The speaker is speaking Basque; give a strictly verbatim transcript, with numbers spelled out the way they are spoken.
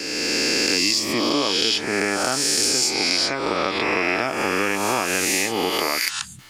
izteko xedean ez ez gizako datorrela ondorengo aldergien botoak.